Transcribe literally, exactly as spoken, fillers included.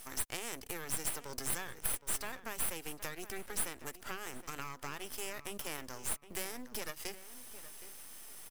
offers and irresistible desserts. Start by saving thirty-three percent with Prime on all body care and candles. Then get a fifty